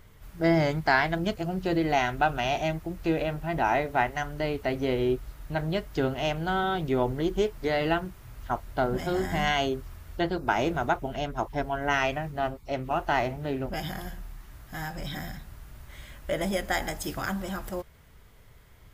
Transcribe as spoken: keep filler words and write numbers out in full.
Bây hiện tại năm nhất em cũng chưa đi làm, ba mẹ em cũng kêu em phải đợi vài năm đi, tại vì năm nhất trường em nó dồn lý thuyết ghê lắm, học từ Vậy thứ hả? hai tới thứ bảy mà bắt bọn em học thêm online đó, nên em bó tay em không đi luôn. Vậy hả? À, vậy hả? Vậy là hiện tại là chỉ có ăn với học thôi.